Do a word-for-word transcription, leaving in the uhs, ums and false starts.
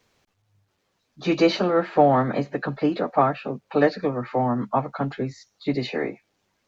Judicial reform is the complete or partial political reform of a country's judiciary.